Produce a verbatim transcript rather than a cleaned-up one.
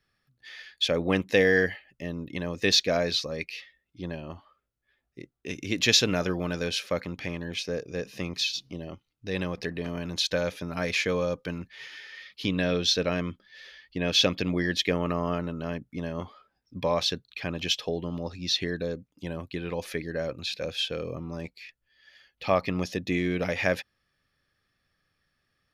So I went there, and, you know, this guy's like, you know, it, it, just another one of those fucking painters that, that thinks, you know, they know what they're doing and stuff. And I show up, and he knows that I'm, you know, something weird's going on. And I, you know, the boss had kind of just told him, well, he's here to, you know, get it all figured out and stuff. So I'm like talking with the dude. I have